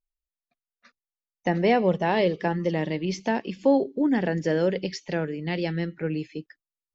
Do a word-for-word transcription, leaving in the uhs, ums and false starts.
També abordà el camp de la revista i fou un arranjador extraordinàriament prolífic.